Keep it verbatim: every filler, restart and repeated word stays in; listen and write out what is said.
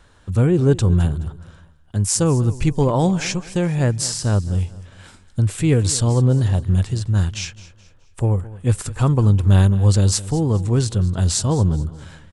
very little manna. And so the people all shook their heads sadly, and feared Solomon had met his match. For if the Cumberland man was as full of wisdom as Solomon,